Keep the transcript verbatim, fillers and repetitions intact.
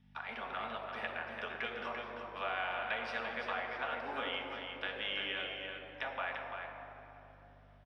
Phải rồi, đó là một cái hình ảnh tượng trưng thôi. Và đây sẽ là cái bài khá là thú vị, tại vì các bạn